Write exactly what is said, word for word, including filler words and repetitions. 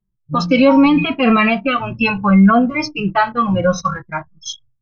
Posteriormente permanece algún tiempo en Londres pintando numerosos retratos.